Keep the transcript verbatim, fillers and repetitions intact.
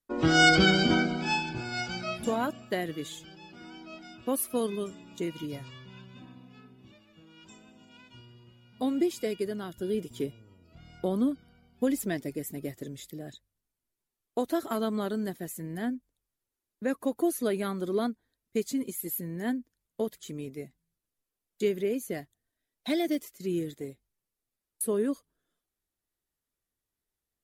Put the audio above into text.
Suat Derviş, Fosforlu Cevriye. on beş dəqiqədən artıq idi ki, onu polis məntəqəsinə gətirmişdilər. Otaq adamların nəfəsindən və kokosla yandırılan peçin istisindən ot kimi idi. Cevriye isə hələ də titriyirdi. Soyuq